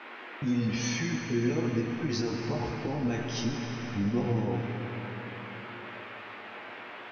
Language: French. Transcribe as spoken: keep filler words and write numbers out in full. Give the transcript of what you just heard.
Il fut l'un des plus importants maquis du Morvan.